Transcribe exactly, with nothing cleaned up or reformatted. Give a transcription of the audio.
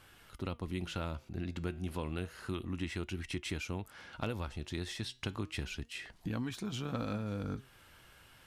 która powiększa liczbę dni wolnych. Ludzie się oczywiście cieszą, ale właśnie, czy jest się z czego cieszyć? Ja myślę, że